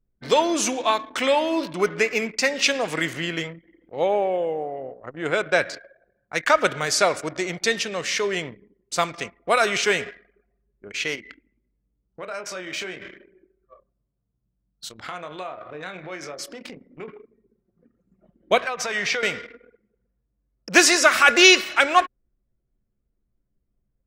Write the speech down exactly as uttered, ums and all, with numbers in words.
Those who are clothed with the intention of revealing. Oh, have you heard that? I covered myself with the intention of showing something. What are you showing? Your shape. What else are you showing? Subhanallah, the young boys are speaking. Look. What else are you showing? This is a hadith. I'm not